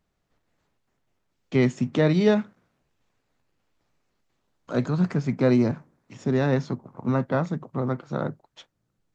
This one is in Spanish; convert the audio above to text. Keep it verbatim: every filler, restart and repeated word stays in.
Que sí que haría, hay cosas que sí que haría. Y sería eso, comprar una casa y comprar una casa de la cucha.